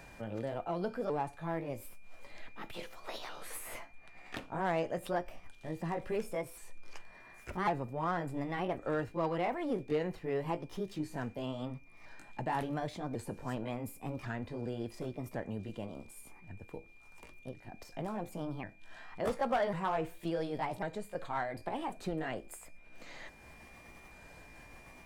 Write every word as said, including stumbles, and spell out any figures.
A little. Oh, look who the last card is. My beautiful Leos. All right, let's look. There's the High Priestess. Five of Wands and the Knight of Earth. Well, whatever you've been through had to teach you something about emotional disappointments and time to leave so you can start new beginnings. I have the Fool. Eight of Cups. I know what I'm seeing here. I always go about how I feel, you guys, not just the cards, but I have two Knights.